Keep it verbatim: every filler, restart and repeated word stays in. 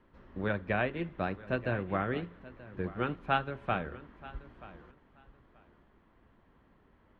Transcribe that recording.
We are guided by Tadawari, the grandfather fire.